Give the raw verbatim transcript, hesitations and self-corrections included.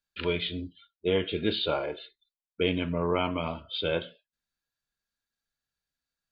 situation there to this side, Bainimarama said.